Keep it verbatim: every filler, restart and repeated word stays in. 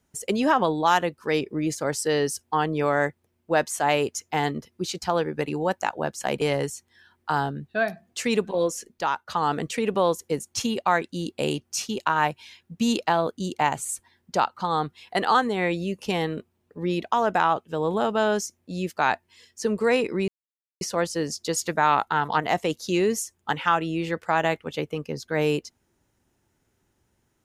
And you have a lot of great resources on your website, and we should tell everybody what that website is. Um, sure. treatables dot com, and Treatables is T R E A T I B L E S dot com. And on there, you can read all about Villalobos. You've got some great resources just about um, on F A Qs on how to use your product, which I think is great.